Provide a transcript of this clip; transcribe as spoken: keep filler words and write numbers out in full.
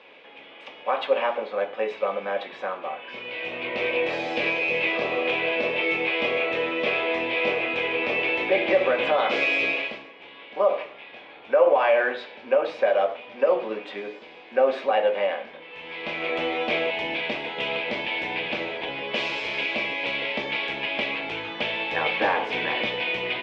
Watch what happens when I place it on the magic soundbox. Big difference, huh? Look, no wires, no setup, no Bluetooth, no sleight of hand. Now that's magic.